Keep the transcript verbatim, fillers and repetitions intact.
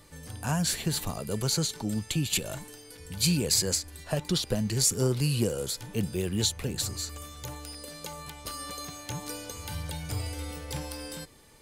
As his father was a school teacher, G S S had to spend his early years in various places.